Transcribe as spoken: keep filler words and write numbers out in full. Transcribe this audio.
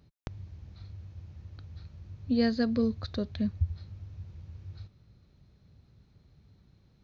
я забыл кто ты